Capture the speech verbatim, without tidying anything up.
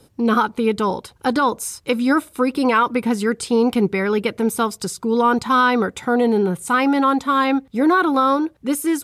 not the adult. Adults, if you're freaking out because your teen can barely get themselves to school on time or turn in an assignment on time, you're not alone. This is